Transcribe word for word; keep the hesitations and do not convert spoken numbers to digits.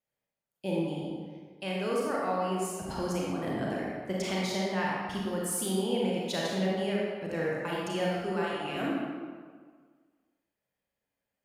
in me, and those were always opposing one another. The tension that people would see me and make a judgment of me or or their idea of who I am